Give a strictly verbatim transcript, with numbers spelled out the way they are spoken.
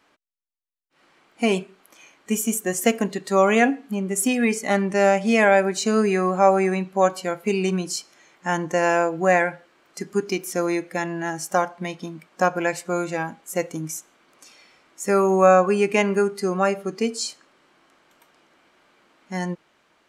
Hey, this is the second tutorial in the series, and uh, here I will show you how you import your fill image and uh, where to put it so you can uh, start making double exposure settings. So uh, we again go to My Footage, and